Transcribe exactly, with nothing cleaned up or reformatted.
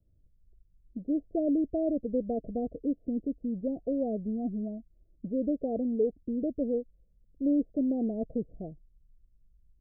जिस चाल्ली भारत दे बक्ख-बक्ख हिस्सें च चीजां होआ दियां हियां जेह्दे कारण लोक पीड़त हे, में इस कन्नै नाखुश हा।